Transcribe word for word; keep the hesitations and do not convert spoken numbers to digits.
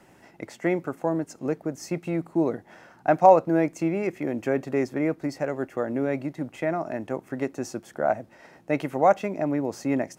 Extreme Performance Liquid C P U Cooler. I'm Paul with Newegg T V. If you enjoyed today's video, please head over to our Newegg YouTube channel and don't forget to subscribe. Thank you for watching, and we will see you next time.